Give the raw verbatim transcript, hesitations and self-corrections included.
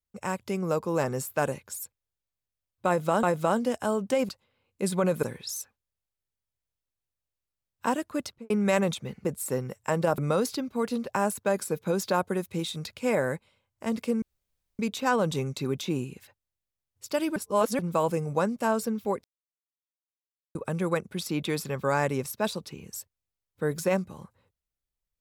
Acting local anesthetics by, Va by Vonda L. David is one of those. Adequate pain management is in and of the most important aspects of postoperative patient care and can be challenging to achieve. Study results involving one thousand fourteen who underwent procedures in a variety of specialties. For example,